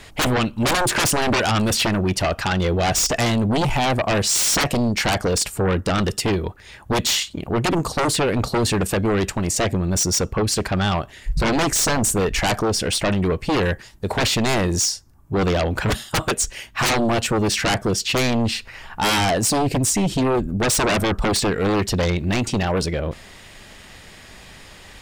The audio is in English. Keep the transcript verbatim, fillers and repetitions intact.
Hey everyone, my name is Chris Lambert. On this channel we talk Kanye West, and we have our second track list for Donda two, which, you know, we're getting closer and closer to February twenty-second when this is supposed to come out, so it makes sense that track lists are starting to appear. The question is, will the album come out? How much will this track list change? Uh, so you can see here, Westside Ever posted earlier today, nineteen hours ago.